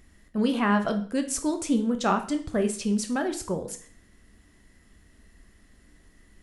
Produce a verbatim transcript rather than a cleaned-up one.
And we have a good school team which often plays teams from other schools.